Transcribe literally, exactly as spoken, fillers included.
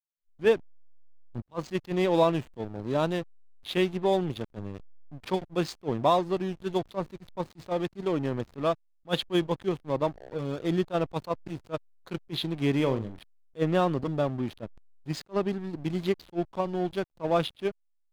Ve pas yeteneği olağanüstü olmalı. Yani şey gibi olmayacak hani. Çok basit oyun. Bazıları yüzde doksan sekiz pas isabetiyle oynuyor mesela. Maç boyu bakıyorsun adam elli tane pas attıysa kırk beşini geriye oynamış. E ne anladım ben bu işten? Risk alabilecek, soğukkanlı olacak, savaşçı